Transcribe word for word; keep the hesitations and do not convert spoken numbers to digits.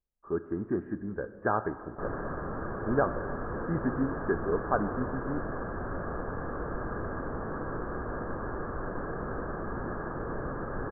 和前线士兵的加倍痛恨。同样的，七十军选择帕利辛斯基。